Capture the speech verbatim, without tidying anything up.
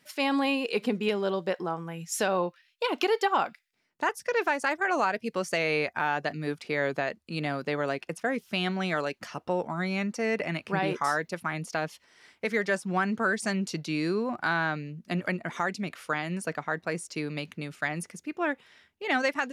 family, it can be a little bit lonely. So yeah, get a dog. That's good advice. I've heard a lot of people say uh, that moved here that, you know, they were like, it's very family or like couple oriented, and it can right. be hard to find stuff if you're just one person to do, um, and, and hard to make friends, like a hard place to make new friends because people are, you know, they've had